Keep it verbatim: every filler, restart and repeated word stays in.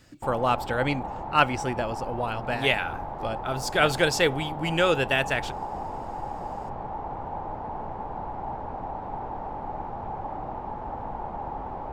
for a lobster. I mean, obviously that was a while back. Yeah, but I was I was gonna say we we know that that's actually.